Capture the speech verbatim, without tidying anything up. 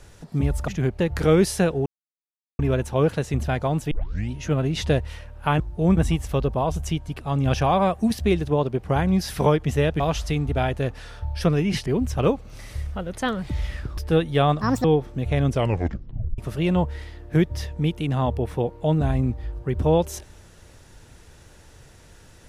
Mir zu Gast heute Grösse, ohne jetzt heucheln, sind zwei ganz wichtige Journalisten. Einerseits von der Basel-Zeitung Anja Schara, ausgebildet worden bei Prime News. Freut mich sehr, Gast sind die beiden Journalisten uns. Hallo. Hallo zusammen. Und der Jan Amslo, wir kennen uns auch noch von früher noch. Heute Mitinhaber von Online Reports.